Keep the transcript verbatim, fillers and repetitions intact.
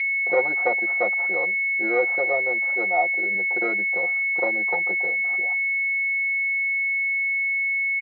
Pro mi satisfaction, io essera mentionate in le creditos pro mi competentia.